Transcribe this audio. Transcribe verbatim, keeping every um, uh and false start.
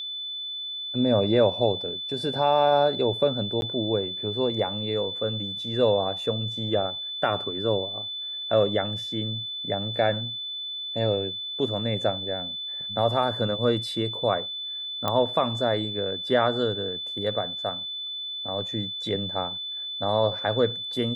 没有，也有厚的，就是它有分很多部位，比如说羊也有分里脊肉啊、胸肌啊、大腿肉啊，还有羊心、羊肝，还有不同内脏这样。然后它可能会切块，然后放在一个加热的铁板上，然后去煎它，然后还会煎。